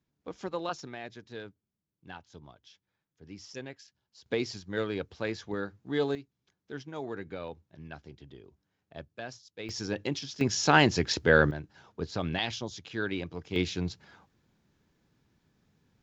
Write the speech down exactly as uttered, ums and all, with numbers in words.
But for the less imaginative, not so much. For these cynics, space is merely a place where, really, there's nowhere to go and nothing to do. At best, space is an interesting science experiment with some national security implications,